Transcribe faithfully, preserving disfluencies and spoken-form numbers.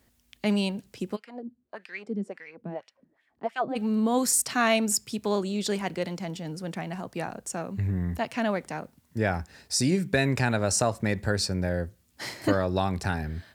I mean, people can agree to disagree, but I felt like most times people usually had good intentions when trying to help you out. So mm-hmm. that kind of worked out. Yeah. So you've been kind of a self-made person there for a long time.